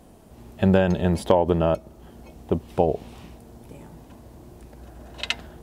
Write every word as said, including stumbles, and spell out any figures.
and then install the nut, the bolt.